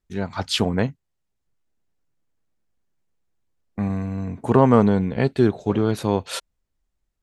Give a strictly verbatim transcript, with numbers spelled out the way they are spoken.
애들이랑 같이 오네? 음, 그러면은 애들 고려해서